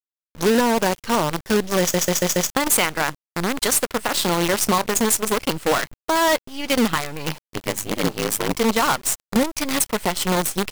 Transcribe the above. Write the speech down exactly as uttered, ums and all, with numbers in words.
Bluenile dot com, code list. I'm Sandra, and I'm just the professional your small business was looking for. But you didn't hire me, because you didn't use LinkedIn Jobs. LinkedIn has professionals you